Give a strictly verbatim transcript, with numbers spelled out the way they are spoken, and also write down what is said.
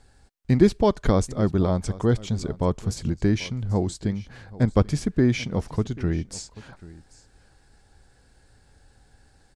In this podcast, I will answer questions about facilitation, hosting, and participation of Coded Reads.